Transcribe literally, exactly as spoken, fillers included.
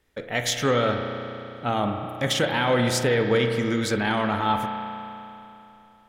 extra um, extra hour you stay awake, you lose an hour and a half